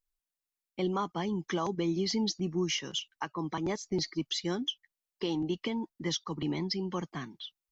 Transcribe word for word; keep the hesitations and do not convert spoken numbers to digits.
El mapa inclou bellíssims dibuixos acompanyats d'inscripcions que indiquen descobriments importants.